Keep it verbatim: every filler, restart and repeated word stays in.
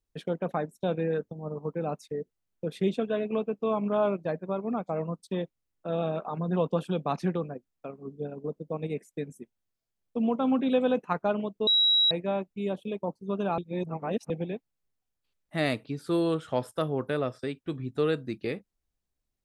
বেশ কয়েকটা five star তোমার হোটেল আছে। তো সেই সব জায়গাগুলোতে তো আমরা আর যাইতে পারবো না, কারণ হচ্ছে আহ, আমাদের অত আসলে বাজেটও নাই, কারণ ওই জায়গাগুলোতে তো অনেক এক্সপেন্সিভ। তো মোটামুটি লেভেলে থাকার মতো জায়গা কি আসলে কক্সবাজারে আগে হাইয়েস্ট লেভেলে? হ্যাঁ, কিছু সস্তা হোটেল আছে একটু ভিতরের দিকে।